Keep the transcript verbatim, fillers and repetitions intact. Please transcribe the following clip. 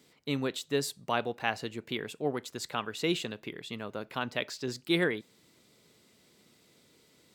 in which this Bible passage appears, or which this conversation appears. You know, the context is Gary.